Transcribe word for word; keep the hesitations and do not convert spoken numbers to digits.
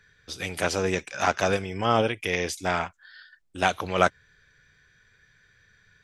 en casa de acá de mi madre, que es la, la, como la